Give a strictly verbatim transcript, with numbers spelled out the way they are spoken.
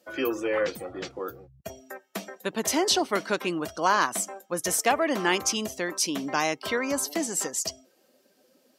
feels there is going to be important. The potential for cooking with glass was discovered in nineteen thirteen by a curious physicist.